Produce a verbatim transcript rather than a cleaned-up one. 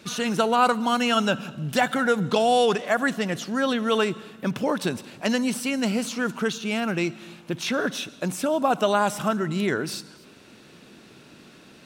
Things, a lot of money on the decorative gold, everything. It's really, really important. And then you see in the history of Christianity, the church, until about the last hundred years,